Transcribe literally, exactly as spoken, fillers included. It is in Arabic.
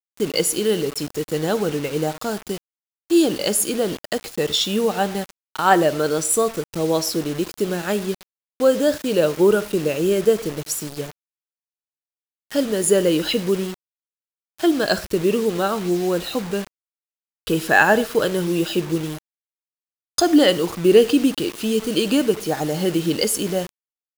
الأسئلة التي تتناول العلاقات هي الأسئلة الأكثر شيوعاً على منصات التواصل الاجتماعي وداخل غرف العيادات النفسية. هل ما زال يحبني؟ هل ما أختبره معه هو الحب؟ كيف أعرف أنه يحبني؟ قبل أن أخبرك بكيفية الإجابة على هذه الأسئلة،